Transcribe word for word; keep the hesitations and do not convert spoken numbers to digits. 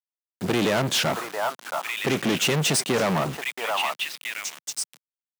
Бриллиант Шах. Приключенческий роман.